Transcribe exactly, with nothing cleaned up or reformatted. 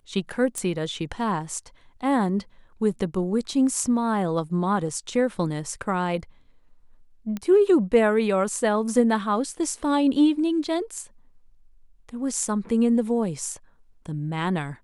She curtsied as she passed, and, with the bewitching smile of modest cheerfulness, cried, "Do you bury yourselves in the house this fine evening, gents?" There was something in the voice, the manner,